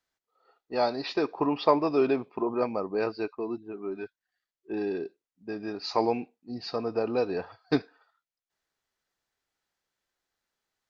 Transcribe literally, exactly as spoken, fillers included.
Yani işte kurumsalda da öyle bir problem var. Beyaz yaka olunca böyle e, dedi salon insanı derler ya.